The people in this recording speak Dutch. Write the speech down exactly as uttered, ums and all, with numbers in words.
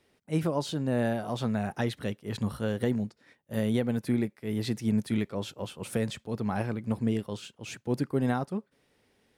Even als een, uh, als een uh, ijsbreker is nog, uh, Raymond. Uh, jij bent natuurlijk, uh, je zit hier natuurlijk als, als, als fansupporter, maar eigenlijk nog meer als, als supportercoördinator.